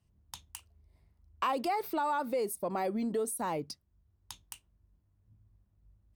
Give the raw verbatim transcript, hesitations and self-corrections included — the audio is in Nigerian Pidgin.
I get flower vase for my window side.